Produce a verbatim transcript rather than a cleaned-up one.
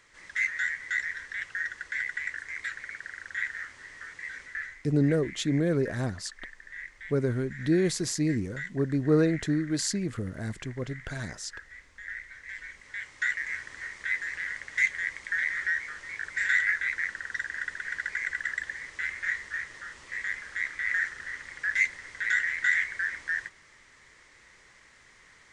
In the note, she merely asked whether her dear Cecilia would be willing to receive her after what had passed.